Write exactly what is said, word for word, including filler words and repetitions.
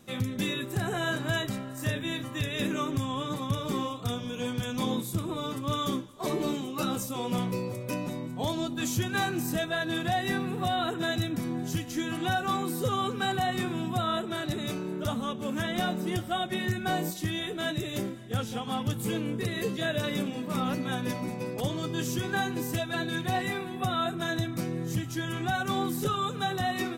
Bir tek seviptir onu, ömrümün olsun onunla sona. Onu düşünen seven yüreğim var benim, şükürler olsun meleğim var benim. Daha bu hayat yıkabilmez ki beni, yaşamak için bir gereğim var benim. Onu düşünen seven yüreğim var benim, şükürler olsun meleğim